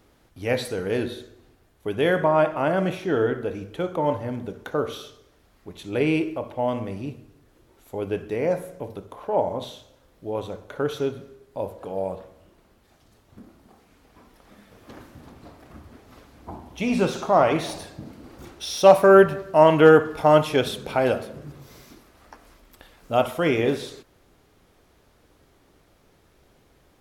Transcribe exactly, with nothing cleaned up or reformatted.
Yes, there is. For thereby I am assured that he took on him the curse which lay upon me, for the death of the cross was accursed of God. Jesus Christ suffered under Pontius Pilate. That phrase